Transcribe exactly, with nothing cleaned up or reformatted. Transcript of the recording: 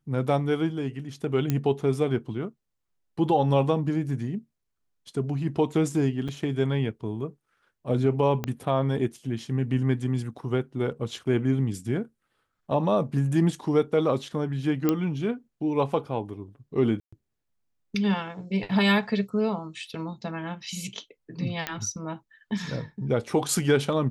nedenleriyle ilgili işte böyle hipotezler yapılıyor. Bu da onlardan biriydi diyeyim. İşte bu hipotezle ilgili şey deney yapıldı. Acaba bir tane etkileşimi bilmediğimiz bir kuvvetle açıklayabilir miyiz diye. Ama bildiğimiz kuvvetlerle açıklanabileceği görülünce bu rafa kaldırıldı. Öyle. Ya, bir hayal kırıklığı olmuştur muhtemelen fizik dünyasında. Yani, ya çok sık yaşanan